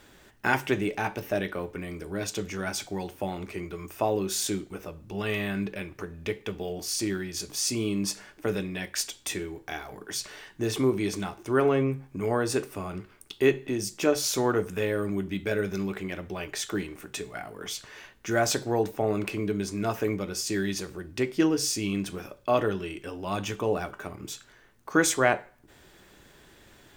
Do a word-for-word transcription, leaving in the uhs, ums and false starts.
After the apathetic opening, the rest of Jurassic World Fallen Kingdom follows suit with a bland and predictable series of scenes for the next two hours. This movie is not thrilling, nor is it fun. It is just sort of there and would be better than looking at a blank screen for two hours. Jurassic World Fallen Kingdom is nothing but a series of ridiculous scenes with utterly illogical outcomes. Chris Rat...